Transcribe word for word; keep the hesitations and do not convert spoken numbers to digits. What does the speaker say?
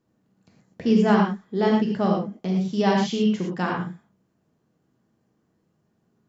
Pizza, Lime Pickle and Hiyashi Chuka